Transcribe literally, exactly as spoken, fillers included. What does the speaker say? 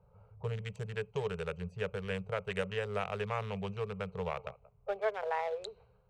con il vice direttore dell'Agenzia per le Entrate Gabriella Alemanno. Buongiorno e ben trovata. Buongiorno a lei.